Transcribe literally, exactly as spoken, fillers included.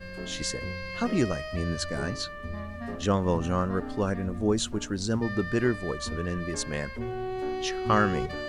she said. "How do you like me in this guise?" Jean Valjean replied in a voice which resembled the bitter voice of an envious man. "Charming.